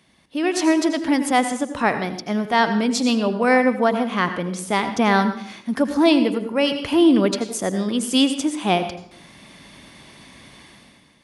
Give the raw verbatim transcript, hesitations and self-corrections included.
He returned to the princess's apartment and without mentioning a word of what had happened, sat down and complained of a great pain which had suddenly seized his head.